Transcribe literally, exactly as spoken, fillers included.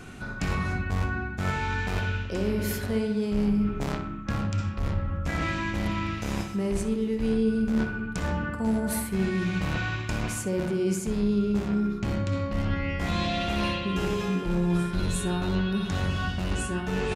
effrayé, mais il lui confie ses désirs. L'humour résonne, résonne.